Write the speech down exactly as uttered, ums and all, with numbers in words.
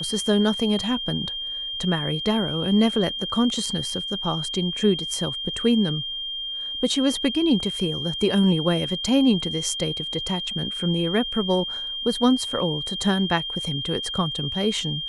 as though nothing had happened, to marry Darrow and never let the consciousness of the past intrude itself between them. But she was beginning to feel that the only way of attaining to this state of detachment from the irreparable was once for all to turn back with him to its contemplation,